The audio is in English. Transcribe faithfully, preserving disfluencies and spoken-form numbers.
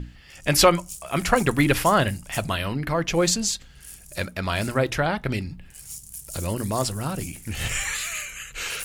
And so I'm I'm trying to redefine and have my own car choices. Am, am I on the right track? I mean, I own a Maserati.